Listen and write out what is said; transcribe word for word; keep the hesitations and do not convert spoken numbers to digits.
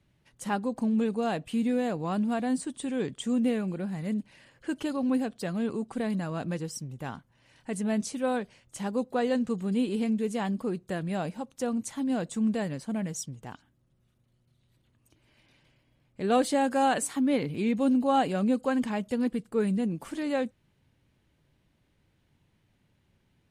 자국 곡물과 비료의 원활한 수출을 주 내용으로 하는 흑해곡물 협정을 우크라이나와 맺었습니다. 하지만 칠월 자국 관련 부분이 이행되지 않고 있다며 협정 참여 중단을 선언했습니다. 러시아가 삼 일 일본과 영유권 갈등을 빚고 있는 쿠릴 열